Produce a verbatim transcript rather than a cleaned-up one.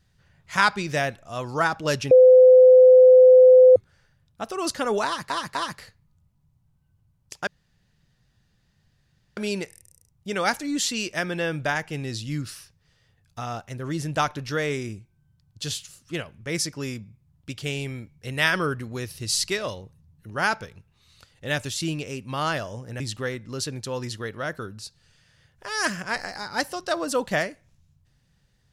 happy that a rap legend. I thought it was kind of whack. whack, whack. I mean, you know, after you see Eminem back in his youth, uh, and the reason Doctor Dre just, you know, basically became enamored with his skill in rapping, and after seeing Eight Mile and these great, listening to all these great records, ah, I, I, I thought that was okay.